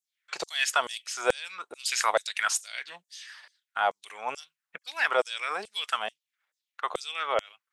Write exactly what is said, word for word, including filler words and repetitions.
Que tu conhece também, que quiser, não sei se ela vai estar aqui na cidade. A Bruna. Tu lembra dela, ela é de boa também. Qualquer coisa eu levo ela.